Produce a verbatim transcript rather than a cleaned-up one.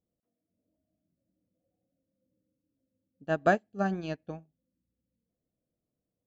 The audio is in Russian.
добавь планету